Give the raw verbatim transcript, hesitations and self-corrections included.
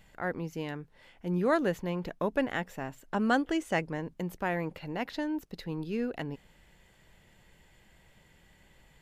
Art Museum, and you're listening to Open Access, a monthly segment inspiring connections between you and the